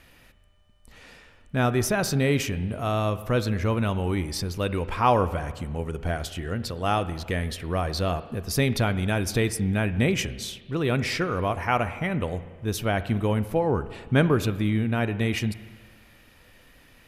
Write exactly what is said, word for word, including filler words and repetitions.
Now, the assassination of President Jovenel Moïse has led to a power vacuum over the past year, and it's allowed these gangs to rise up. At the same time, the United States and the United Nations really unsure about how to handle this vacuum going forward. Members of the United Nations